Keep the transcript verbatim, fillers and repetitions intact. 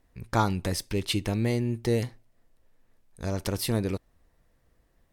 canta esplicitamente la trazione dello